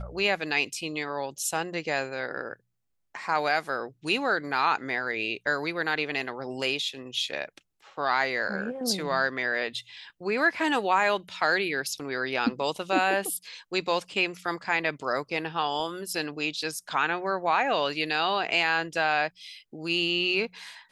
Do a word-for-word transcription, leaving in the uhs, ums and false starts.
we have a nineteen year old son together. However, we were not married, or we were not even in a relationship prior to Really? our marriage. We were kind of wild partiers when we were young, both of us. We both came from kind of broken homes and we just kind of were wild, you know? And uh, we